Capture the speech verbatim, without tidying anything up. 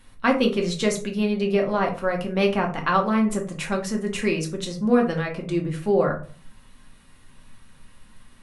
I think it is just beginning to get light, for I can make out the outlines of the trunks of the trees, which is more than I could do before.